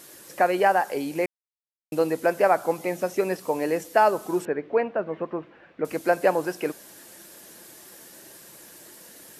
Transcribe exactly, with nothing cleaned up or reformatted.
descabellada e ilegal, donde planteaba compensaciones con el Estado, cruce de cuentas. Nosotros lo que planteamos es que el